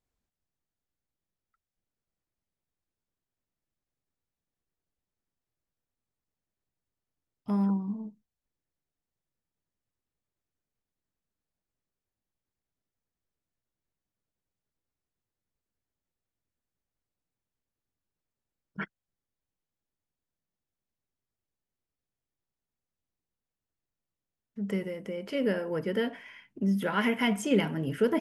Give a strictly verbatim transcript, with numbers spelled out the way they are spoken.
哦，对对对，这个我觉得嗯主要还是看剂量嘛。你说的